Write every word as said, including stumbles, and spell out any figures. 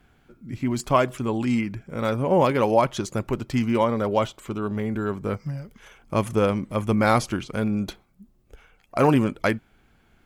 he was tied for the lead, and I thought, oh, I got to watch this. And I put the T V on, and I watched for the remainder of the yeah. of the of the Masters. And I don't even I